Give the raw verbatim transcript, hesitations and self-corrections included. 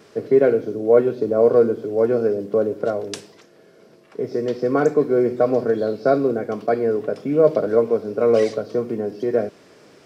proteger a los uruguayos y el ahorro de los uruguayos de eventuales fraudes. Es en ese marco que hoy estamos relanzando una campaña educativa para el Banco Central de la Educación Financiera.